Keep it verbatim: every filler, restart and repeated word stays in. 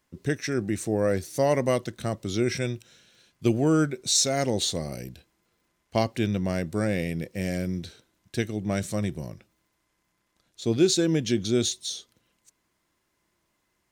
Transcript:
the picture before I thought about the composition. The word saddle-side popped into my brain and tickled my funny bone. So this image exists